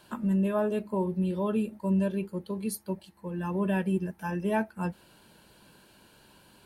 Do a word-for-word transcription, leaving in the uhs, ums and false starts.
Mendebaldeko Migori konderriko tokiz tokiko laborari taldeak antolatu zuen.